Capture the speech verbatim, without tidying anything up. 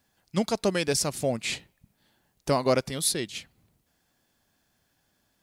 Nunca tomei dessa fonte. Então agora tenho sede.